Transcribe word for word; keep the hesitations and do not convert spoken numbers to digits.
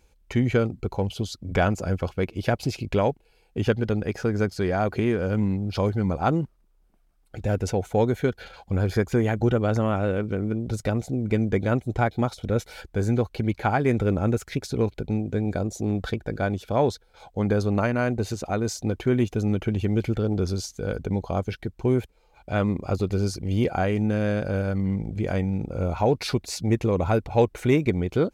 Tüchern bekommst du es ganz einfach weg. Ich habe es nicht geglaubt. Ich habe mir dann extra gesagt, so ja, okay, ähm, schaue ich mir mal an. Der hat das auch vorgeführt und dann habe ich gesagt, so, ja gut, aber sag mal, wenn, wenn das ganzen, den ganzen Tag machst du das, da sind doch Chemikalien drin, anders kriegst du doch den, den ganzen Trick da gar nicht raus. Und der so, nein, nein, das ist alles natürlich, da sind natürliche Mittel drin, das ist äh, demografisch geprüft. Ähm, also das ist wie, eine, ähm, wie ein äh, Hautschutzmittel oder Halb Hautpflegemittel.